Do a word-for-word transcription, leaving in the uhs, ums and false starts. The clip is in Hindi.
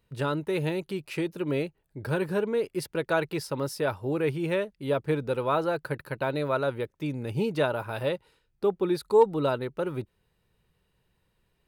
जानते हैं कि क्षेत्र में घर घर में इस प्रकार की समस्या हो रही है या फिर दरवाज़ा खटखटाने वाला व्यक्ति नहीं जा रहा है, तो पुलिस को बुलाने पर विचार